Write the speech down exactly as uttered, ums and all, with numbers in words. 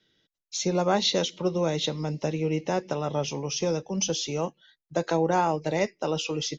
Si la baixa es produeix amb anterioritat a la resolució de concessió, decaurà el dret a la sol·licitud.